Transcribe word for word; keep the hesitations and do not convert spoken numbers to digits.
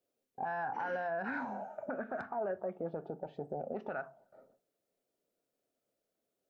ale, ale takie rzeczy też się zdarzają. Jeszcze raz.